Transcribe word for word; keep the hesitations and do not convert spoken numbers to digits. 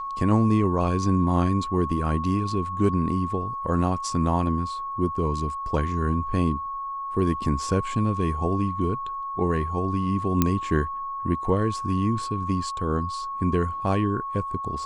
can only arise in minds where the ideas of good and evil are not synonymous with those of pleasure and pain, for the conception of a wholly good or a wholly evil nature requires the use of these terms in their higher ethical